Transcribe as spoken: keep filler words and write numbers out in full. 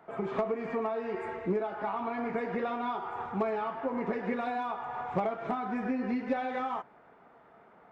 खुशखबरी सुनाई, मेरा काम है मिठाई खिलाना, मैं आपको मिठाई खिलाया। फरहत खान जिस दिन जीत जाएगा